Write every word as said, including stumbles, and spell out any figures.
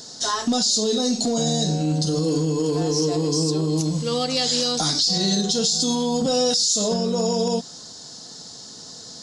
mas hoy la encuentro. Gloria a Dios. Ayer yo estuve solo.